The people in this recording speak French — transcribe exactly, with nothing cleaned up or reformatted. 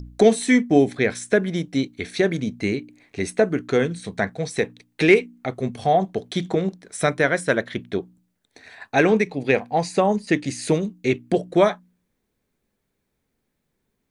Conçus pour offrir stabilité et fiabilité, les stablecoins sont un concept clé à comprendre pour quiconque s'intéresse à la crypto. Allons découvrir ensemble ce qu'ils sont et pourquoi